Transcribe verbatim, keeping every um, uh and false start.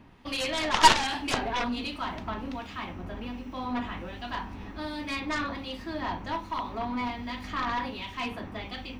ตรงนี้เลยเหรอเดี๋ยวเอางี้ดีกว่าเดี๋ยวตอนที่โมถ่ายเดี๋ยวโมจะเรียกพี่โป้มาถ่ายด้วยแล้วก็แบบเออแนะนำอันนี้คือแบบเจ้าของโรงแรมนะคะอะไรเงี้ยใครสนใจก็ติด